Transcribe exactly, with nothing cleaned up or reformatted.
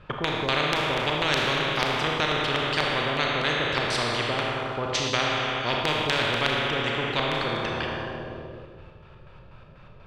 ଗରମ ପବନ ଏବଂ ଆର୍ଦ୍ରତାର ସୁରକ୍ଷା ପ୍ରଦାନ କରେ ତଥା ସହିବା, ପଚିବା, ଅପବ୍ୟୟ ହେବା ଇତ୍ୟାଦିକୁ କମ୍ କରିଥାଏ।